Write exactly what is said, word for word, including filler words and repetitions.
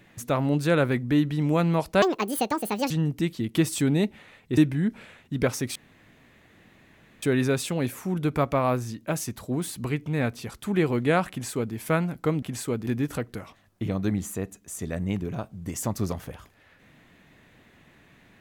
Star mondiale avec Baby One More Time. À dix-sept ans, c'est sa virginité qui est questionnée. Et début, hypersexualisation et foule de paparazzi à ses trousses. Britney attire tous les regards, qu'ils soient des fans comme qu'ils soient des détracteurs. Et en deux mille sept, c'est l'année de la descente aux enfers.